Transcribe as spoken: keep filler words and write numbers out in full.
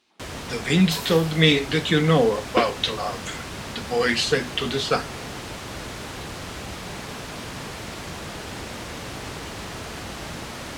The winds told me that you know about love, the boy said to the sun.